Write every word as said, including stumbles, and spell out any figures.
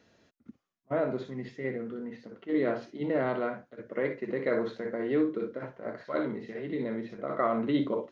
Majandusministeerium tunnistab kirjas INEA-le, et projekti tegevustega ei jõutud tähtajaks valmis ja hilinemise taga on liigoptimaalne